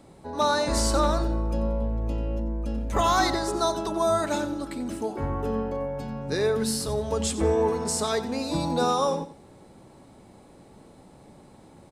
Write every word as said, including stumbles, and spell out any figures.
My son, pride is not the word I'm looking for. There is so much more inside me now.